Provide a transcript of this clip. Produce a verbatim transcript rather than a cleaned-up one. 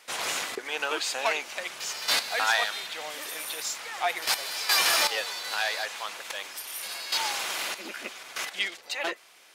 Give me another tank. I just I fucking am. joined and just, I hear tanks. Yes, I, I spawned the tanks. You did it!